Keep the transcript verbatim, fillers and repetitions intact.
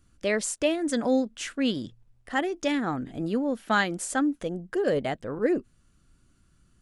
There stands an old tree. Cut it down, and you will find something good at the root."